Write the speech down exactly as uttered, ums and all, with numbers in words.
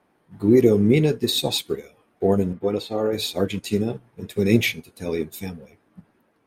Guido Mina di Sosprio, born in Buenos Aires, Argentina, into an ancient Italian family.